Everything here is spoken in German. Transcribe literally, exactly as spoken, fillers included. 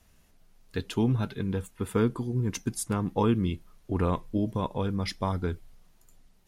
Der Turm hat in der Bevölkerung den Spitznamen „Olmi“ oder „Ober-Olmer Spargel“.